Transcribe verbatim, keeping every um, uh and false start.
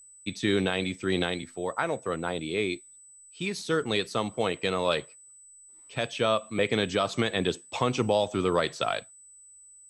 ninety-two, ninety-three, ninety-four. I don't throw ninety-eight. He's certainly at some point going to like catch up, make an adjustment, and just punch a ball through the right side.